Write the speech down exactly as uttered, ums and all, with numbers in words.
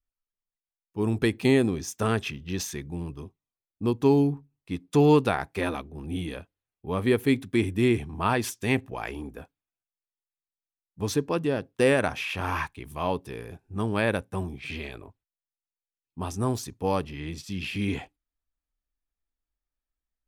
Por um pequeno instante de segundo, notou que toda aquela agonia o havia feito perder mais tempo ainda. Você pode até achar que Walter não era tão ingênuo, mas não se pode exigir